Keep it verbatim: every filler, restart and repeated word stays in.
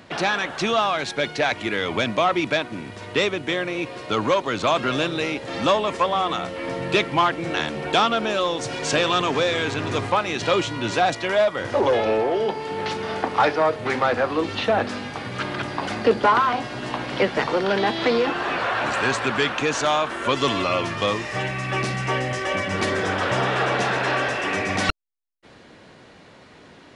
Titanic two-hour spectacular when Barbie Benton, David Birney, the Ropers Audra Lindley, Lola Falana, Dick Martin, and Donna Mills sail unawares into the funniest ocean disaster ever. Hello. I thought we might have a little chat. Goodbye. Is that little enough for you? Is this the big kiss-off for the Love Boat?